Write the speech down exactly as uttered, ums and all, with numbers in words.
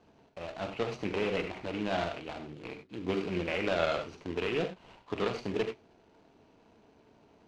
انا كنت بروح اسكندريه لان احنا لينا يعني جزء من العيله في اسكندريه. كنت بروح اسكندريه